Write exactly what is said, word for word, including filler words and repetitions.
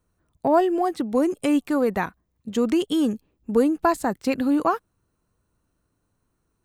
ᱚᱞ ᱢᱚᱡᱽ ᱵᱟᱹᱧ ᱟᱹᱭᱠᱟᱹᱣ ᱮᱫᱟ ᱾ ᱡᱩᱫᱤ ᱤᱧ ᱵᱟᱹᱧ ᱯᱟᱥᱟ ᱪᱮᱫ ᱦᱩᱭᱩᱜᱼᱟ ?